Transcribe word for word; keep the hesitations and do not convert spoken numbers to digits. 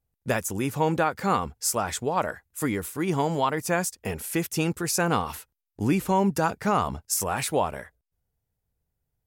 That's leafhome.com slash water for your free home water test and fifteen percent off. leafhome.com slash water.